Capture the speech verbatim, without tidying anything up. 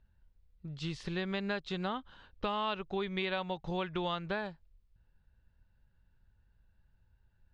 जिसलै में नच्चनां तां हर कोई मेरा मखौल डुआंदा ऐ।